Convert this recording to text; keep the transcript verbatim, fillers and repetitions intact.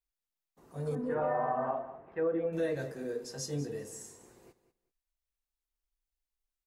こんにちは。杏林大学写真部です。